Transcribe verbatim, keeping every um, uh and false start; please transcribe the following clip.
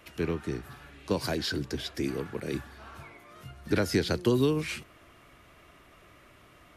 Espero que cojáis el testigo por ahí. Gracias a todos.